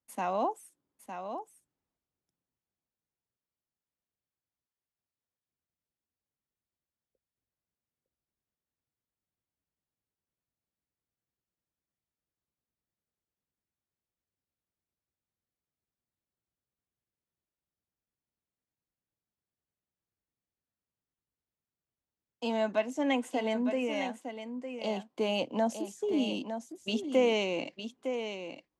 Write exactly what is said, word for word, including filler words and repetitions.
¿Esa voz? ¿Esa voz? Y me parece una excelente idea. Una excelente idea. Este, no sé este, si no sé si viste, viste